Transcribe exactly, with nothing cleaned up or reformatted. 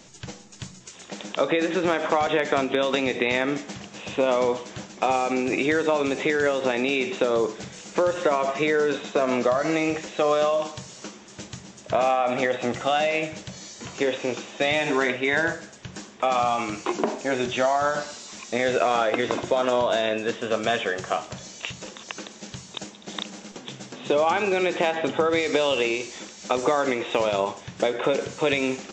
Okay, this is my project on building a dam. So um, here's all the materials I need. So first off, here's some gardening soil. Um, here's some clay. Here's some sand right here. Um, here's a jar. And here's uh, here's a funnel, and this is a measuring cup. So I'm going to test the permeability of gardening soil by put, putting